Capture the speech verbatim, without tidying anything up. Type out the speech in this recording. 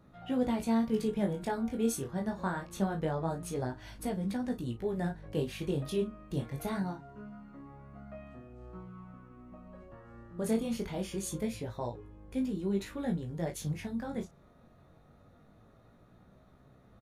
如果大家对这篇文章特别喜欢的话，千万不要忘记了在文章的底部呢给十点君点个赞哦。我在电视台实习的时候，跟着一位出了名的情商高的